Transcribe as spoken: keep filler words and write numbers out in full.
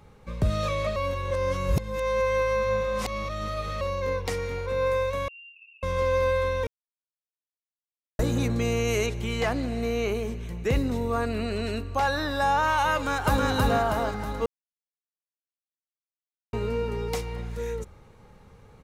මේ කියන්නේ දෙනුවන් පල්ලාම අල්ලා